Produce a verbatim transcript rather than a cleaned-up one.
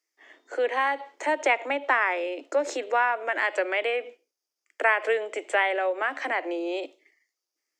คือถ้าถ้าแจ็คไม่ตายก็คิดว่ามันอาจจะไม่ได้ตราตรึงจิตใจเรามากขนาดนี้